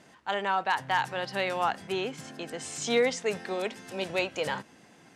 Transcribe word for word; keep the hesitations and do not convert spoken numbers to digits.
I don't know about that, but I'll tell you what, this is a seriously good midweek dinner.